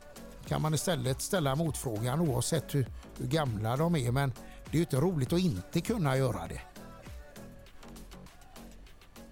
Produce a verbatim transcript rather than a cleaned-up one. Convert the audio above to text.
kan man istället ställa motfrågan oavsett hur, hur gamla de är, men det är ju inte roligt att inte kunna göra det.